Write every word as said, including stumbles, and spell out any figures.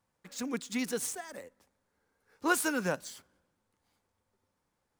in which Jesus said it. Listen to this.